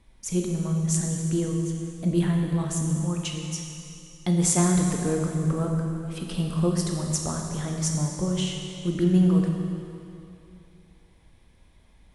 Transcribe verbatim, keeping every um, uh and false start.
was hidden among the sunny fields and behind the blossoming orchards, and the sound of the gurgling brook, if you came close to one spot behind a small bush, would be mingled